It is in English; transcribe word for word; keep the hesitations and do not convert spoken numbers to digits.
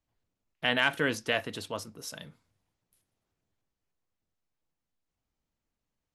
And after his death, it just wasn't the same.